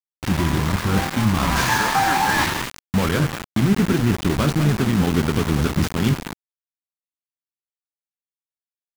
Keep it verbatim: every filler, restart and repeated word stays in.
Споделената има. Моля, имайте предвид, че обажданията ви могат да бъдат записвани